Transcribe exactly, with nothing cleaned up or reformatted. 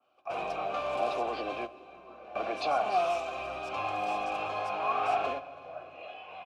That's what we're gonna do. Have a good time.